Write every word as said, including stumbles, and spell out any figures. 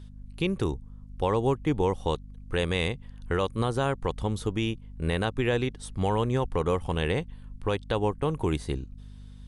কিন্তু পৰৱৰ্তী বৰ্ষত প্ৰেমে ৰত্নাজাৰ প্ৰথম ছবি নেনাপীৰালীত স্মৰণীয় প্ৰদৰ্শনেৰে প্ৰত্যাৱৰ্তন কৰিছিল।